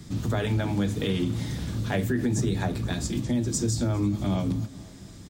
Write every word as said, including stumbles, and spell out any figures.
providing them with a high-frequency, high-capacity transit system, um,